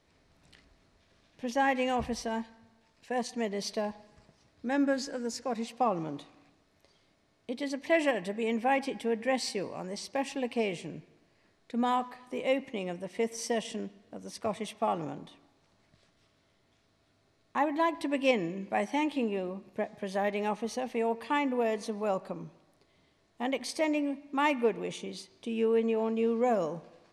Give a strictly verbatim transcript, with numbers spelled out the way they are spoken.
Presiding Officer, First Minister, members of the Scottish Parliament, it is a pleasure to be invited to address you on this special occasion to mark the opening of the fifth session of the Scottish Parliament. I would like to begin by thanking you, Presiding Officer, for your kind words of welcome and extending my good wishes to you in your new role